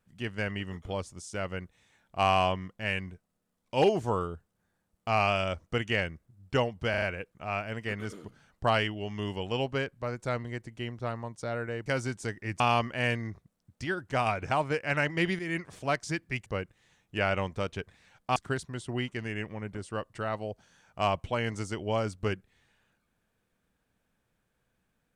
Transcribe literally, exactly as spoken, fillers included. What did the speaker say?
give them even plus the seven. Um, and over, uh, but again, don't bet it. Uh, and again, this probably will move a little bit by the time we get to game time on Saturday because it's a it's um and dear God, how they and I maybe they didn't flex it, because, but yeah, I don't touch it. Uh, it's Christmas week and they didn't want to disrupt travel uh, plans as it was, but